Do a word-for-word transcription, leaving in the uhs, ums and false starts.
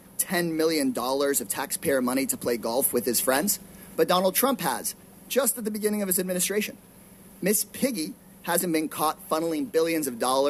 ten million dollars of taxpayer money to play golf with his friends, but Donald Trump has, just at the beginning of his administration. Miss Piggy hasn't been caught funneling billions of dollars